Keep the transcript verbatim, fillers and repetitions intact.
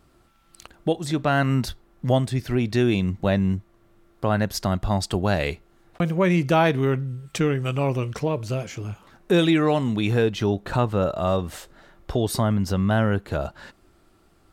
What was your band one two three doing when Brian Epstein passed away? When, when he died, we were touring the northern clubs, actually. Earlier on, we heard your cover of Paul Simon's America.